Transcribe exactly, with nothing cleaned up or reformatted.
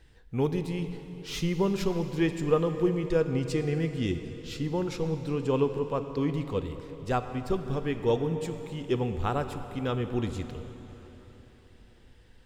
নদীটি শিবনসমুদ্রে চুরানব্বই মিটার নিচে নেমে গিয়ে শিবনসমুদ্র জলপ্রপাত তৈরি করে, যা পৃথকভাবে গগন চুক্কি এবং ভারা চুক্কি নামে পরিচিত।